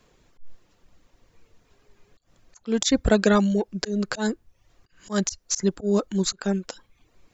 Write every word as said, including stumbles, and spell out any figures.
включи программу днк мать слепого музыканта